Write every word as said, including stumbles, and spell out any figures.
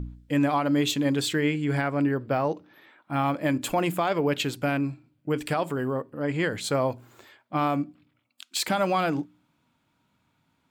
in the automation industry you have under your belt, um, and twenty-five of which has been with Calvary right here. So um, just kind of want to